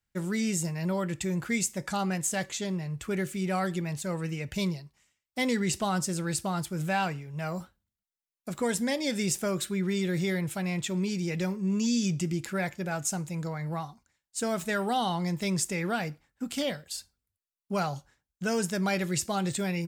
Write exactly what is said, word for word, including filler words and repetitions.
reason in order to increase the comment section and Twitter feed arguments over the opinion. Any response is a response with value, no? Of course, many of these folks we read or hear in financial media don't need to be correct about something going wrong. So if they're wrong and things stay right, who cares? Well, those that might have responded to any